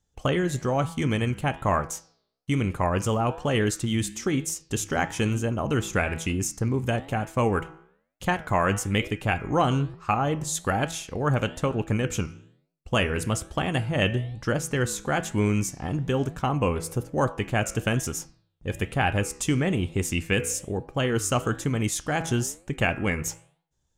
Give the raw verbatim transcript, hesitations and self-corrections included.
Players draw human and cat cards. Human cards allow players to use treats, distractions, and other strategies to move that cat forward. Cat cards make the cat run, hide, scratch, or have a total conniption. Players must plan ahead, dress their scratch wounds, and build combos to thwart the cat's defenses. If the cat has too many hissy fits, or players suffer too many scratches, the cat wins.